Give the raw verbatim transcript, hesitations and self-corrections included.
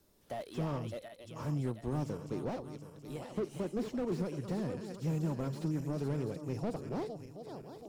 That, yeah, John, I, I, I'm your brother. Wait, what? Yeah. Wait, but Mister Nobody's not your dad. Yeah, I know, but I'm still your brother anyway. Wait, hold on, what?